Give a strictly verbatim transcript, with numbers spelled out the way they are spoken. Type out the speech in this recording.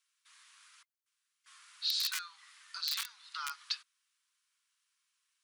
So, assume that